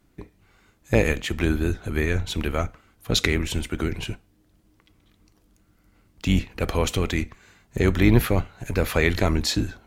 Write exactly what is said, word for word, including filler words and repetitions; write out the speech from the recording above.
er alt jo blevet ved at være, som det var fra skabelsens begyndelse. De, der påstår det, er jo blinde for, at der fra ældgammel tid